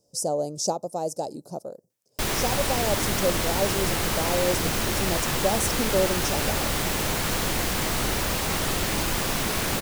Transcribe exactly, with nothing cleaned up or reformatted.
selling, Shopify's got you covered. Shopify helps you turn browsers into buyers with the internet's best converting checkout.